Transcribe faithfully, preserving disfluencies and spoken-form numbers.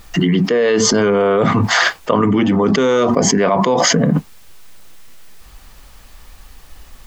c'est les vitesses, euh, dans le bruit du moteur, passer des rapports, c'est...